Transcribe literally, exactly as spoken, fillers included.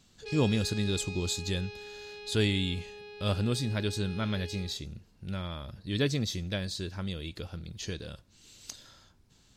因为我没有设定这个出国时间，所以呃很多事情它就是慢慢的进行，那有在进行，但是它没有一个很明确的